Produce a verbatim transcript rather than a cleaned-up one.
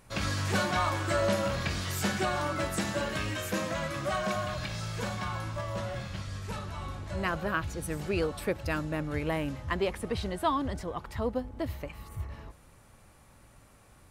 Now that is a real trip down memory lane, and the exhibition is on until October the fifth.